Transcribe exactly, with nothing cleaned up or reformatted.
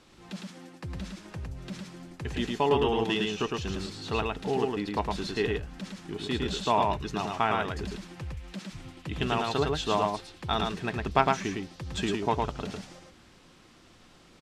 If you followed all of the instructions, select all of these boxes here. You'll see that Start is now highlighted. You can now select Start and connect the battery to your quadcopter.